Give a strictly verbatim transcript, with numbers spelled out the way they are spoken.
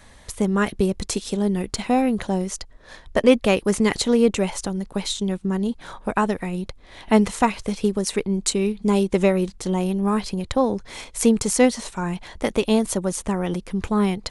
There might be a particular note to her enclosed, but Lydgate was naturally addressed on the question of money or other aid, and the fact that he was written to, nay, the very delay in writing at all, seemed to certify that the answer was thoroughly compliant.